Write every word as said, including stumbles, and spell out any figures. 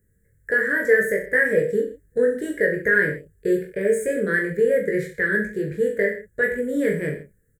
कहा जा सकता है कि उनकी कविताएं एक ऐसे मानवीय दृष्टांत के भीतर पठनीय हैं